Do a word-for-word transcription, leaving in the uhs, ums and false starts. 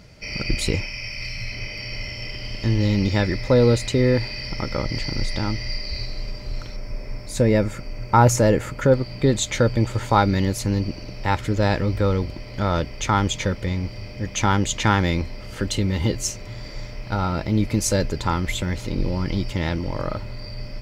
Oopsie. And then you have your playlist here. I'll go ahead and turn this down. So you have, I set it for crickets chirping for five minutes, and then after that it'll go to uh, chimes chirping, or chimes chiming for two minutes. Uh, and you can set the times to anything you want, and you can add more uh,